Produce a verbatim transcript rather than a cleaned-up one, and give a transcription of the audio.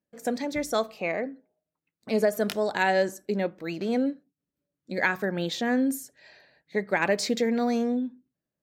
Sometimes your self-care is as simple as, you know, breathing, your affirmations, your gratitude journaling,